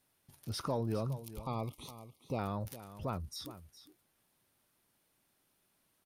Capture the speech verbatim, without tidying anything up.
Ysgolion, parc, dail, plant.